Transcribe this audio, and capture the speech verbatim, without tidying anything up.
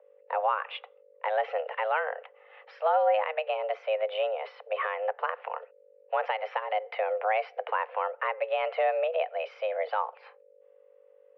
I watched. I listened. I learned. Slowly, I began to see the genius behind the platform. Once I decided to embrace the platform, I began to immediately see results.